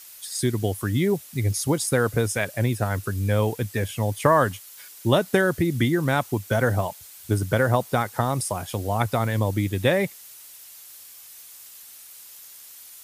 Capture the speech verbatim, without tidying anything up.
suitable for you. You can switch therapists at any time for no additional charge. Let therapy be your map with BetterHelp. Visit betterhelp.com slash locked on MLB today